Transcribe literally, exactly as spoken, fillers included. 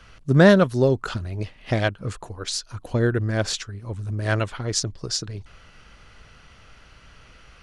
The man of low cunning had, of course, acquired a mastery over the man of high simplicity.